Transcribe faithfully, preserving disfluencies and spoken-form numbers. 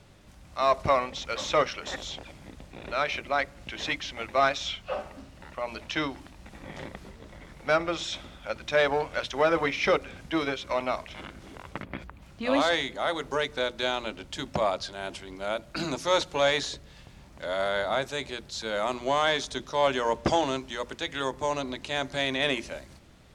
our opponents as socialists. And I should like to seek some advice from the two members at the table as to whether we should do this or not. I, I would break that down into two parts in answering that. In the first place, uh, I think it's uh, unwise to call your opponent, your particular opponent in the campaign, anything.